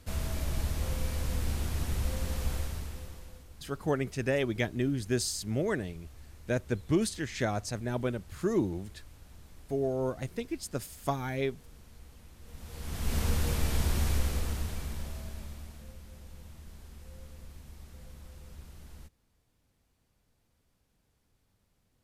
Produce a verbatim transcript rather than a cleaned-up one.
It's recording today. We got news this morning that the booster shots have now been approved for, I think it's the five.